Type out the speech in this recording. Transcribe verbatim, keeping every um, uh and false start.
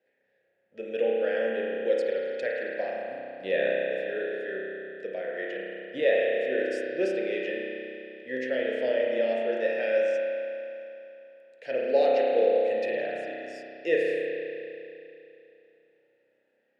the middle ground and what's going to protect your bottom. Yeah. If you're if you're the buyer agent. Yeah. If you're a listing agent, you're trying to find the offer that has kind of logical contingencies. If